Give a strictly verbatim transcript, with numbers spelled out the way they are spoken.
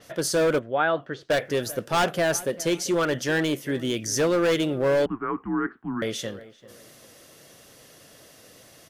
Episode of Wild Perspectives, the podcast that takes you on a journey through the exhilarating world of outdoor exploration.